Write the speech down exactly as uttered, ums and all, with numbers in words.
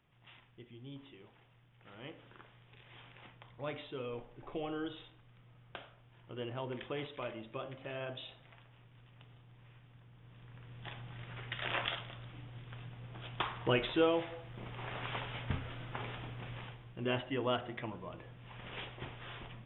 if you need to. All right, like so. The corners are then held in place by these button tabs. Like so. And that's the elastic cummerbund.